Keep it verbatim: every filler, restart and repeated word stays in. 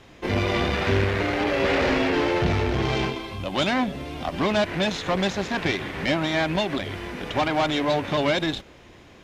The winner, a brunette miss from Mississippi, Mary Ann Mobley. The twenty-one-year-old co-ed is